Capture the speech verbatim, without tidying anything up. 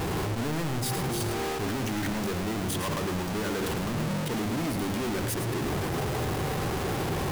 Une même instance, au jour du jugement dernier, il ne sera pas demandé à l'être humain quelle Église de Dieu ait accepté.